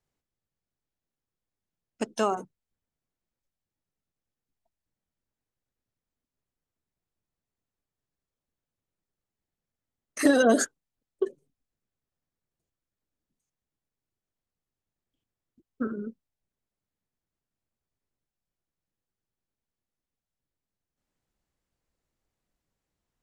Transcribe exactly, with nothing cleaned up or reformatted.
Betul. Mm.